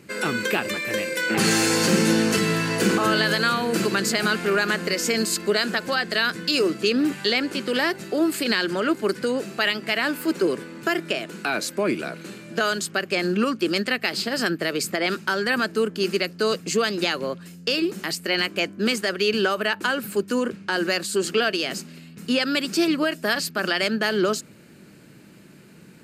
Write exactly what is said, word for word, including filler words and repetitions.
amb Carme Canet. Hola de nou, comencem el programa tres-cents quaranta-quatre i últim. L'hem titulat Un final molt oportú per encarar el futur. Per què? Spoiler. Doncs perquè en l'últim Entre Caixes entrevistarem el dramaturg i director Joan Llago. Ell estrena aquest mes d'abril l'obra El futur, el versus glòries. I amb Meritxell Huertas parlarem de Los